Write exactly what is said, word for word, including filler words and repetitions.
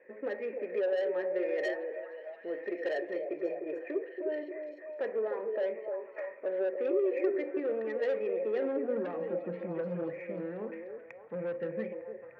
Смотрите, белая Мадейра. Вот прекрасно себя здесь чувствует под лампой. Вот. И еще какие у меня новинки. Я могу лампу посмотреть мощную. Вот это.